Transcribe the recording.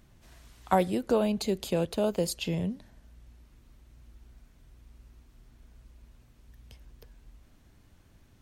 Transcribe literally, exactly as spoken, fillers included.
Are you going to Kyoto this June?